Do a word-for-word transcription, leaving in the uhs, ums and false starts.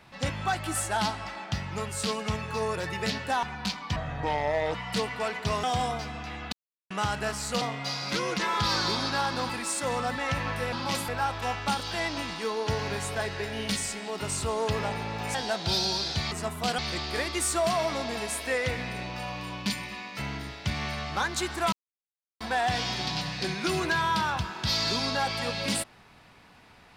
E poi chissà, non sono ancora diventato botto qualcosa, ma adesso Luna, Luna non credi solamente, mostri la tua parte migliore, stai benissimo da sola, è l'amore, cosa farà? E credi solo nelle stelle, mangi troppo meglio, e Luna, Luna ti ho visto